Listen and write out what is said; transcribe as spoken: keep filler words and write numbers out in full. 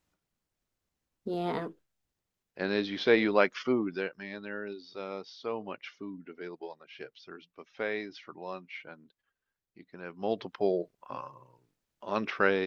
Yeah. And as you say, you like food. There, man, there is uh, so much food available on the ships. There's buffets for lunch, and you can have multiple uh, entrees